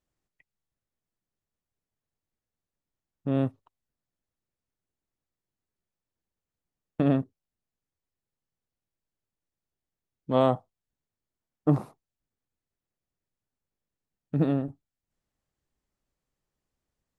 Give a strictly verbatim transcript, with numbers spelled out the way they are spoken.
مم. مم. اه. مم.